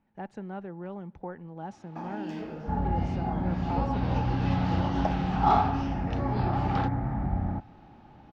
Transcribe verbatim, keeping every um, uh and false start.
That's another real important lesson learned is uh, where possible.